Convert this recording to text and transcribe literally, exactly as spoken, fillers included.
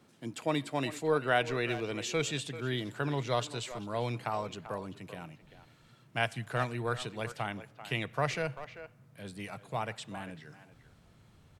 In twenty twenty-four, graduated with an associate's degree in criminal justice from Rowan College at Burlington County. Matthew currently works at Lifetime King of Prussia as the aquatics manager.